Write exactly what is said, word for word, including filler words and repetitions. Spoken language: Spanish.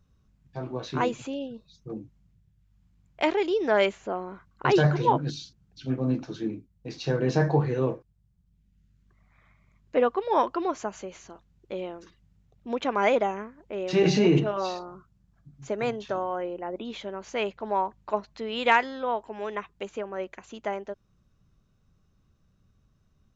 algo Ay, así. sí. Esto- Es re lindo eso. Ay, Exacto, es, ¿cómo? es- es muy bonito, sí. Es chévere, es acogedor. Pero ¿cómo, cómo se hace eso? Eh, mucha madera, eh, Sí, sí, mucho mucha. cemento, eh, ladrillo, no sé. Es como construir algo como una especie como de casita dentro.